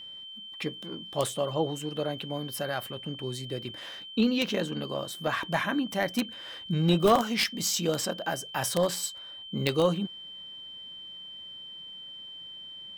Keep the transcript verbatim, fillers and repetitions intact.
که پاسدارها حضور دارن که ما اینو سر افلاطون توضیح دادیم. این یکی از اون نگاه است و به همین ترتیب نگاهش به سیاست از اساس نگاهی